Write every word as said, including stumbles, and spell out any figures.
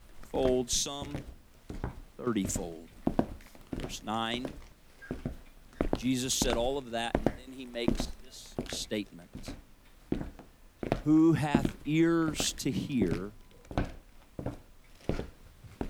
fold some, thirty fold. Verse nine. Jesus said all of that, and then he makes this statement. Who hath ears to hear,